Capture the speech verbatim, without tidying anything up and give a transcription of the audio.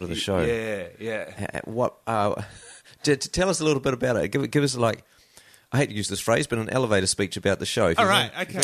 of the show. Yeah, yeah. What? Uh, to, to tell us a little bit about it. Give, give us like, I hate to use this phrase, but an elevator speech about the show. All right, know? okay.